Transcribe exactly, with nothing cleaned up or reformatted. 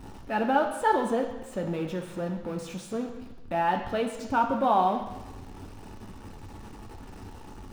That about settles it, said Major Flynn boisterously. Bad place to top a ball.